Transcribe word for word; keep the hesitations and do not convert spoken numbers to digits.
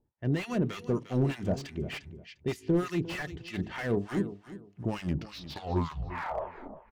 and they went about their own investigation. They thoroughly checked the entire route going into